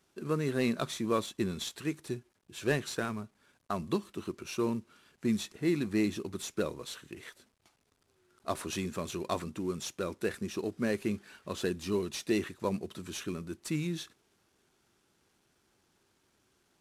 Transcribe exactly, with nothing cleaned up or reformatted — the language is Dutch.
wanneer hij in actie was in een strikte, zwijgzame, aandachtige persoon, wiens hele wezen op het spel was gericht. Afgezien van zo af en toe een speltechnische opmerking als hij George tegenkwam op de verschillende tees,